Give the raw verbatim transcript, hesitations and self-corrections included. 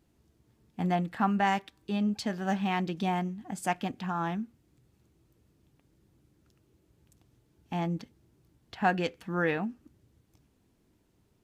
and then come back into the hand again a second time and tug it through.